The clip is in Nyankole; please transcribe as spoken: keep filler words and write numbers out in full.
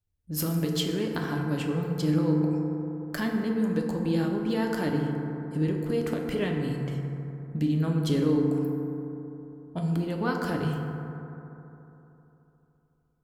zombekirwe aha rubaju rw'omugyera ogu kandi n'ebyombeko byabo bya kare ebirikwetwa piramidi biri n'omugyera ogu. Omu bwire bwa kare